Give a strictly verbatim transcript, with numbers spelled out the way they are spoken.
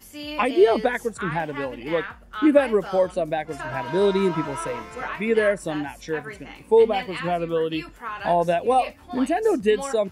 Idea of backwards compatibility. Look, we've had reports on backwards so compatibility and people saying it's going to be there, so I'm not sure if it's going to be full backwards compatibility, all that. Well, Nintendo did something